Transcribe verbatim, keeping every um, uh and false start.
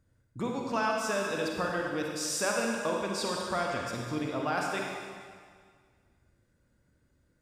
Google Cloud says it has partnered with seven open source projects, including Elastic,